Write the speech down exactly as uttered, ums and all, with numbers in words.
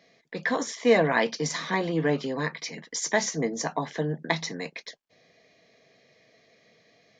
Because thorite is highly radioactive, specimens are often metamict.